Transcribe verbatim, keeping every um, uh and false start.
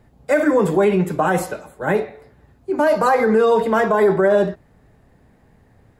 Everyone's waiting to buy stuff, right? You might buy your milk, you might buy your bread.